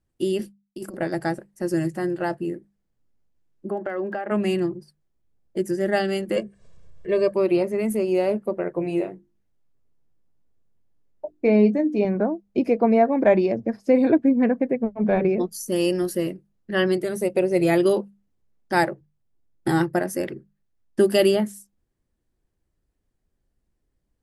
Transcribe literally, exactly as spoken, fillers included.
ir y comprar la casa. O sea, eso no es tan rápido. Comprar un carro menos. Entonces realmente lo que podría hacer enseguida es comprar comida. Ok, te entiendo. ¿Y qué comida comprarías? ¿Qué sería lo primero que te comprarías? No sé, no sé. Realmente no sé, pero sería algo caro, nada más para hacerlo. ¿Tú qué harías?